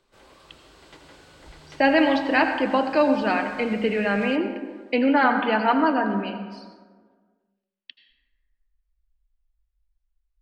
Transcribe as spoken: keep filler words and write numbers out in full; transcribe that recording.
S'ha demostrat que pot causar el deteriorament en una àmplia gamma d'aliments.